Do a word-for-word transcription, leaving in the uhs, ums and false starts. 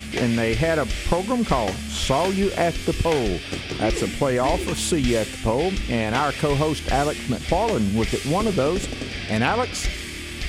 and they had a program called Saw You at the Pole. That's a play off of See You at the Pole, and our co-host Alex McFarland was at one of those. And Alex,